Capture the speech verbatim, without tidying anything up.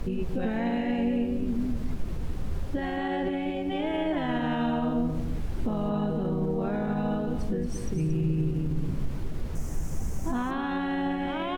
Be brave, letting it out for the world to see. I